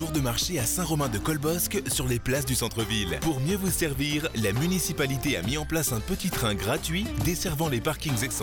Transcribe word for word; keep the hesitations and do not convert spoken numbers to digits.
Jour de marché à Saint-Romain-de-Colbosc sur les places du centre-ville. Pour mieux vous servir, la municipalité a mis en place un petit train gratuit desservant les parkings excentriques.